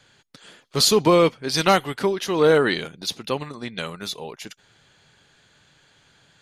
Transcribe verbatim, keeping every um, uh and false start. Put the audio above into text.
The suburb is an agricultural area and is predominantly known as Orchard.